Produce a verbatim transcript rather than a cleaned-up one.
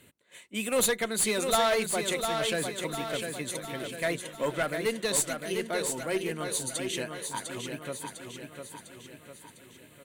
You can also come and see us live by checking the shows at comedy club kids dot co dot uk or grab a Linda, Sticky Hippo or Radio Nonsense t-shirt at Comedy Club.